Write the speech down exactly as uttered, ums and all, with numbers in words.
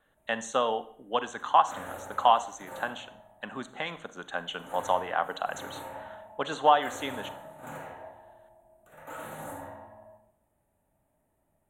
And so what is it costing us? The cost is the attention. And who's paying for this attention? Well, it's all the advertisers, which is why you're seeing this